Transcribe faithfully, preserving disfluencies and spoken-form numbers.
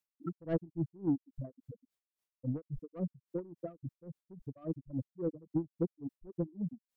Look what I can do for you, he tried to say. And what with the rush of forty thousand fresh troops of ours upon the field, that means quickly and quick and easy.